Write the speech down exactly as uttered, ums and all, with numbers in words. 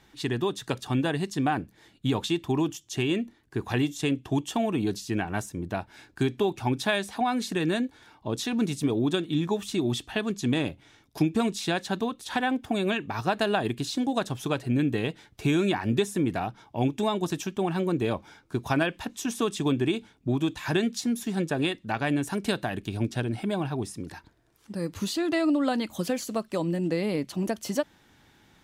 실에도 즉각 전달을 했지만 이 역시 도로 주체인 그 관리 주체인 도청으로 이어지지는 않았습니다. 그 또 경찰 상황실에는 어 칠 분 뒤쯤에 오전 일곱 시 오십팔 분쯤에 궁평 지하차도 차량 통행을 막아달라 이렇게 신고가 접수가 됐는데 대응이 안 됐습니다. 엉뚱한 곳에 출동을 한 건데요. 그 관할 파출소 직원들이 모두 다른 침수 현장에 나가 있는 상태였다 이렇게 경찰은 해명을 하고 있습니다. 네, 부실 대응 논란이 거셀 수밖에 없는데 정작 지자